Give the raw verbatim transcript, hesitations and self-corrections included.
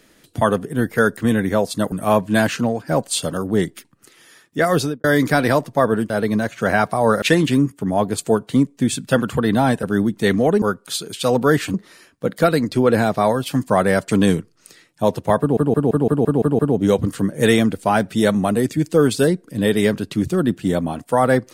part of InterCare Community Health's network of National Health Center Week. The hours of the Berrien County Health Department are adding an extra half hour, changing from August fourteenth through September twenty-ninth every weekday morning for celebration, but cutting two and a half hours from Friday afternoon. Health Department will be open from eight a.m. to five p.m. Monday through Thursday and eight a.m. to two thirty p.m. on Friday,